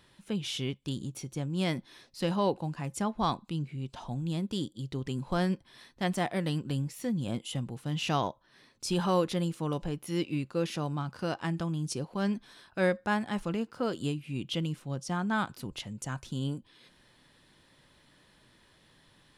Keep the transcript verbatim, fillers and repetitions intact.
费时第一次见面，随后公开交往，并于同年底一度订婚，但在二零零四年宣布分手。其后，珍妮佛·罗佩兹与歌手马克·安东尼结婚，而班·艾弗列克也与珍妮佛·加纳组成家庭。